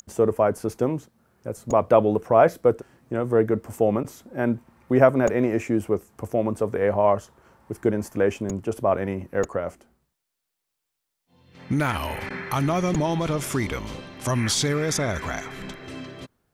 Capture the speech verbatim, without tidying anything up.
certified systems. That's about double the price, but you know, very good performance. And we haven't had any issues with performance of the A H R S, with good installation in just about any aircraft. Now, another moment of freedom from Cirrus Aircraft.